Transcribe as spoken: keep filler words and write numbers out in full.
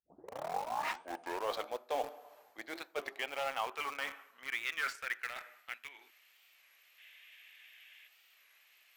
ఓ bro అసలు మొత్తం విద్యుత్ ఉత్పత్తి కేంద్రాలని అవతలు ఉన్నాయి, మీరు ఏం చేస్తారు ఇక్కడ అంటూ